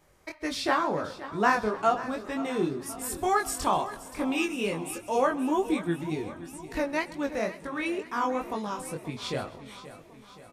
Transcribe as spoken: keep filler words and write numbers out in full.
Take the shower, lather up with the news, sports talk, comedians, or movie reviews. Connect with that three hour philosophy show.